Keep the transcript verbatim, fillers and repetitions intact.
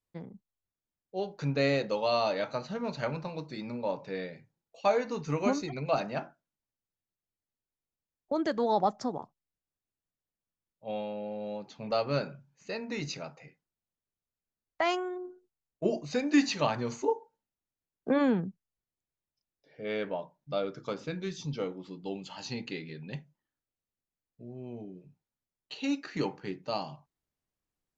응. 어, 근데 너가 약간 설명 잘못한 것도 있는 것 같아. 과일도 들어갈 수 뭔데? 있는 거 아니야? 뭔데 너가 맞춰봐. 어, 정답은 샌드위치 같아. 땡. 오, 샌드위치가 아니었어? 응. 대박. 나 여태까지 샌드위치인 줄 알고서 너무 자신 있게 얘기했네. 오, 케이크 옆에 있다.